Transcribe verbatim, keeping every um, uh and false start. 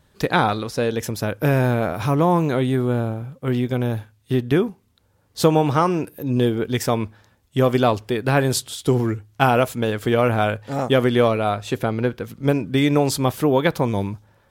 till Al och säger liksom så här, uh, how long are you, uh, are you gonna you do? Som om han nu liksom, jag vill alltid, det här är en st- stor ära för mig att få göra det här. Ja. Jag vill göra tjugofem minuter. Men det är ju någon som har frågat honom